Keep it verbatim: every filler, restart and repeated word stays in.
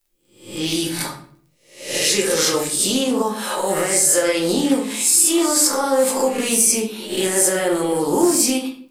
Літо. Жито жовтіло, овес зеленів, сіло склали в копиці, і на зеленому лузі